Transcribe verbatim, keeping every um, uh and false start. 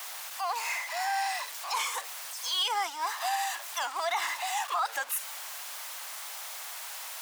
いいわよ。ほら、もっとつ